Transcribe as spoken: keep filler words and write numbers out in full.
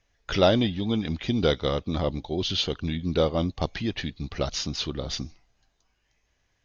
Kleine Jungen im Kindergarten haben großes Vergnügen daran, Papiertüten platzen zu lassen.